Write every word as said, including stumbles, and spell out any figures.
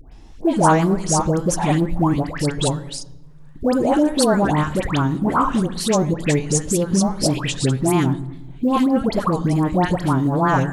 His violent explode was highly pointed toward yours. While the others were one after one, we often explored the traces he was most interested in examining. He had no difficulty in identifying the latter.